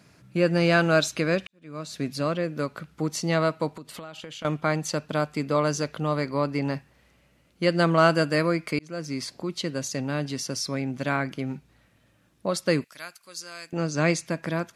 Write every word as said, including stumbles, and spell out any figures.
Jedne januarske večeri u osvit zore, dok pucnjava poput flaše šampanjca prati dolazak nove godine, jedna mlada devojka izlazi iz kuće da se nađe sa svojim dragim. Ostaju kratko zajedno, zaista kratko,